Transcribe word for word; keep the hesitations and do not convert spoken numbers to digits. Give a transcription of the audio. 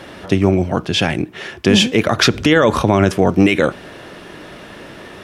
de jongen hoort te zijn. Dus mm-hmm. ik accepteer ook gewoon het woord nigger.